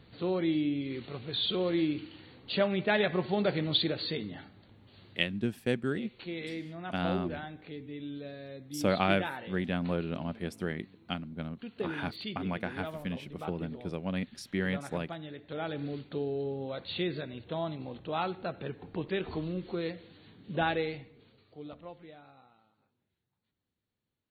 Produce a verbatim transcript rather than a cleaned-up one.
Professori, c'è un'Italia profonda che non si rassegna. End of February. Um, so I've re-downloaded it on my P S three, and I'm gonna. I have, I'm like I have to finish it before then because I want to experience like. Una campagna elettorale molto accesa nei toni, molto alta, per poter comunque dare con la propria